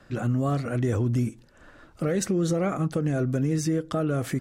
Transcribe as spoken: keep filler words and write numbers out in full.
الأنوار اليهودي. رئيس الوزراء أنتوني ألبانيزي قال في